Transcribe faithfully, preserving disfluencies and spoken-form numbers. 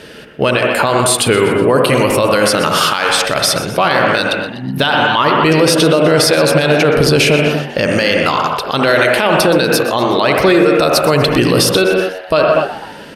When it comes to working with others in a high-stress environment, that might be listed under a sales manager position. It may not. Under an accountant, it's unlikely that that's going to be listed, but